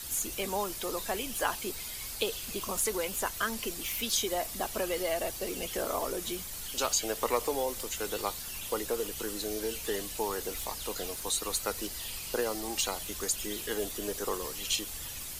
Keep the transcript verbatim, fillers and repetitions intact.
e molto localizzati e di conseguenza anche difficile da prevedere per i meteorologi. Già, se ne è parlato molto, cioè della qualità delle previsioni del tempo e del fatto che non fossero stati preannunciati questi eventi meteorologici.